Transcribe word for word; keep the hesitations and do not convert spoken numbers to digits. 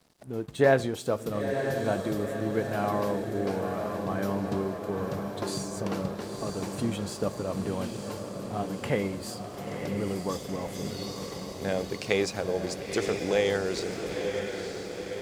the jazzier stuff that, that I do with Rubit Hour or uh, my own group or just some of the other fusion stuff that I'm doing, uh, the K's really work well for me. Now the K's had all these different layers and